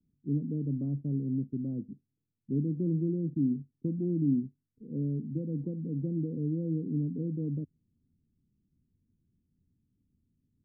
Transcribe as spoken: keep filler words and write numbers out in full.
ina ɓeyda basal e musibaji ɓeydogol nguleyki to ɓooli e geɗe goɗɗe gonɗe e weeyo ina ɓeydo ba